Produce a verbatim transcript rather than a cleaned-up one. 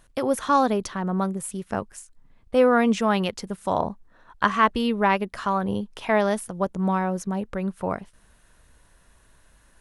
It was holiday time among the sea folks. They were enjoying it to the full, a happy, ragged colony, careless of what the morrows might bring forth.